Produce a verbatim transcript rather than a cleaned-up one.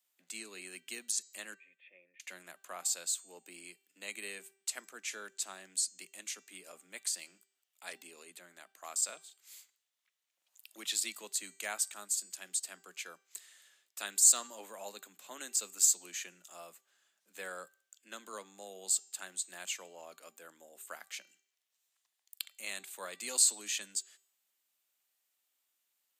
Ideally, the Gibbs energy change during that process will be negative temperature times the entropy of mixing, ideally, during that process, which is equal to gas constant times temperature times sum over all the components of the solution of their number of moles times natural log of their mole fraction. And for ideal solutions,